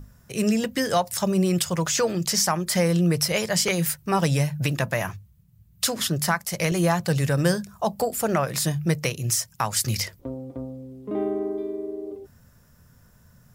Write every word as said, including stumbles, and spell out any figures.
En lille bid op fra min introduktion til samtalen med teaterchef Maria Vinterberg. Tusind tak til alle jer, der lytter med, og god fornøjelse med dagens afsnit.